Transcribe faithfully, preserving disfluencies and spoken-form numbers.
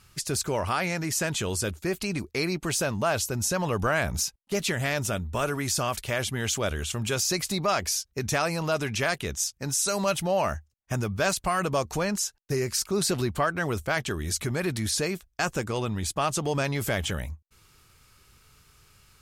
to score high-end essentials at fifty to eighty percent less than similar brands. Get your hands on buttery soft cashmere sweaters from just sixty bucks, Italian leather jackets, and so much more. And the best part about Quince, they exclusively partner with factories committed to safe, ethical, and responsible manufacturing.